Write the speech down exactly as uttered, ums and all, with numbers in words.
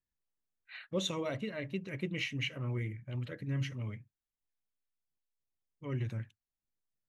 بص، هو اكيد اكيد اكيد مش مش امويه، انا متاكد انها مش امويه. قول لي طيب.